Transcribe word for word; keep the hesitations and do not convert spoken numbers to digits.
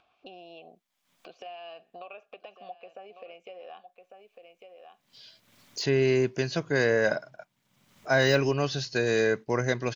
y, o sea, no respetan como que esa diferencia de edad, como que esa diferencia de edad. Sí, pienso que hay algunos, este, por ejemplo,